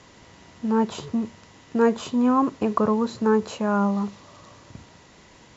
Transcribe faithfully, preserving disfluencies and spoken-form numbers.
начнем игру сначала